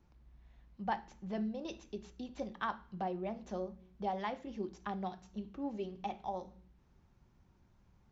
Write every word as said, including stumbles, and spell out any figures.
but the minute it's eaten up by rental their livelihoods are not improving at all